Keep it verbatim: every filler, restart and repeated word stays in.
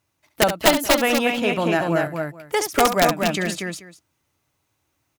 The Pennsylvania Cable Network. This program features